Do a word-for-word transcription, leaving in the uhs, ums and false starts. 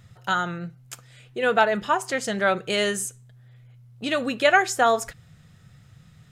Um, you know, about imposter syndrome is, you know, we get ourselves